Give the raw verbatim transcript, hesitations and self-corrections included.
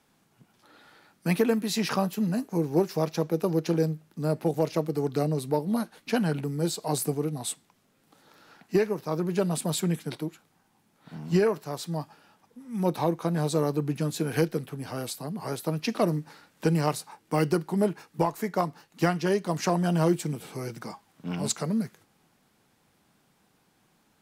Մենք էլ այնպես իշխանություն ունենք, որ ոչ վարչապետը, ոչ էլ այն փոխվարչապետը, որ դրանով զբաղվում է, չեն հելնում մեզ ազնվորեն ասում։ Երկրորդ Ադրբեջանն ասում է Սյունիքն էլ տուր։ Երրորդ ասում է մոտ հարյուր քանի հազար ադրբեջանցիներ հետ ընդունի Հայաստան, Հայաստանը չի կարող դնի հարց, բայց դեպքում էլ Բաքվի կամ Գյանջայի կամ Շահումյանի հայությունը հետ գա։ Հասկանում եք։